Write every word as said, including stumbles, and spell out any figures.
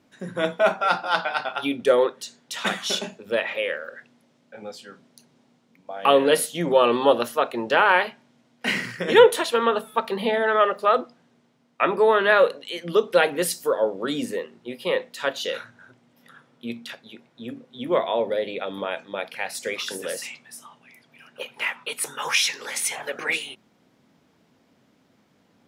You don't touch the hair. Unless you're my Unless you want to motherfucking die. You don't touch my motherfucking hair and I'm on a club. I'm going out. It looked like this for a reason. You can't touch it. You t you you you are already on my my castration it list. The same as always. We don't know it, it's motionless in the breed.